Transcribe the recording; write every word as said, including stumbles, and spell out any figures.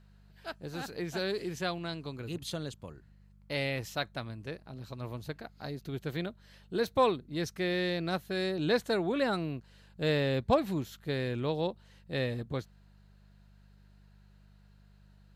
Eso es, esa, esa una en concreto. Gibson Les Paul. Exactamente, Alejandro Fonseca, ahí estuviste fino. Les Paul, y es que nace Lester William eh, Poifus, que luego, eh, pues